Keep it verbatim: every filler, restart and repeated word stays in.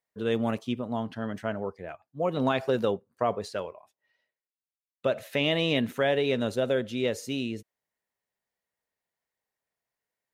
Do they want to keep it long-term and trying to work it out? More than likely, they'll probably sell it off. But Fannie and Freddie and those other G S Es,